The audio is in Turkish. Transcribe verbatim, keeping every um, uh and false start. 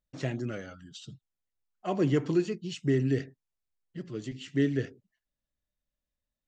kendin ayarlıyorsun. Ama yapılacak iş belli. Yapılacak iş belli.